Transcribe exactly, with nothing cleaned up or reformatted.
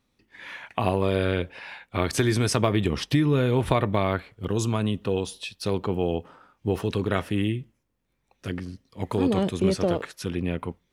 Ale chceli sme sa baviť o štýle, o farbách, rozmanitosť celkovo vo fotografii. Tak okolo ano, tohto sme sa to... tak chceli nejako